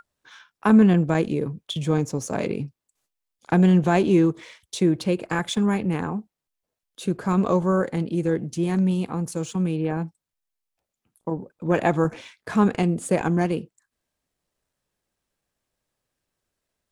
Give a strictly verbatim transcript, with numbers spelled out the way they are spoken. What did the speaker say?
I'm gonna invite you to join Soulciety. I'm gonna invite you to take action right now, to come over and either D M me on social media or whatever, come and say, I'm ready.